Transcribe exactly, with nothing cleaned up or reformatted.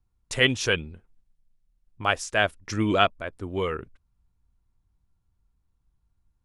Tension. My staff drew up at the word.